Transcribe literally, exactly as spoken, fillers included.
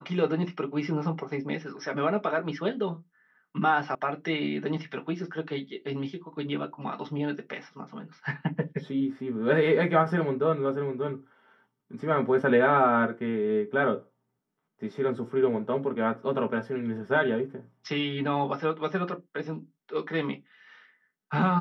kilo de daños y perjuicios no son por seis meses, o sea, me van a pagar mi sueldo, más aparte daños y perjuicios, creo que lle- en México conlleva como a dos millones de pesos más o menos. Sí, sí, es es que va a ser un montón, va a ser un montón. Encima me puedes alegar que, claro, te hicieron sufrir un montón porque va otra operación innecesaria, ¿viste? Sí, no, va a ser, va a ser otra presión, oh, créeme.